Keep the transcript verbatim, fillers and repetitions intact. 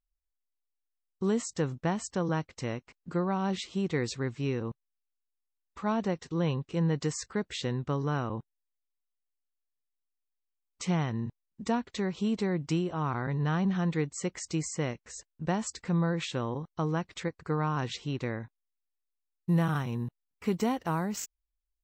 List of best electric garage heaters review. Product link in the description below. ten. Doctor Heater D R nine sixty-six, Best Commercial, Electric Garage Heater. nine. Cadet R